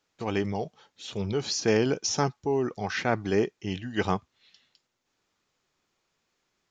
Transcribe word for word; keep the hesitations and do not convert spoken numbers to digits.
Sur Léman sont Neufcelles, Saint-Paul-en-Chablais et Lugrain.